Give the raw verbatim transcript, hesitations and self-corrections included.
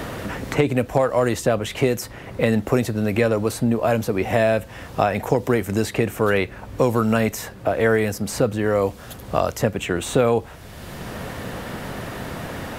taking apart already established kits and then putting something together with some new items that we have, uh, incorporate for this kid for a overnight uh, area and some sub-zero uh, temperatures. So